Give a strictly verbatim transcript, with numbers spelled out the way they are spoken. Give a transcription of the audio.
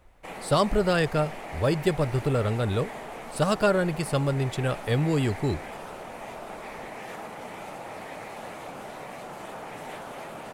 సాంప్రదాయక వైద్య పద్ధతుల రంగంలో సహకారానికి సంబంధించిన ఎంఒయుకు